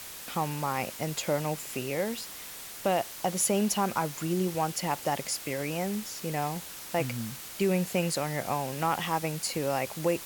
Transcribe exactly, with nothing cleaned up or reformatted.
overcome my internal fears, but at the same time I really want to have that experience, you know, like mm-hmm. doing things on your own, not having to like wait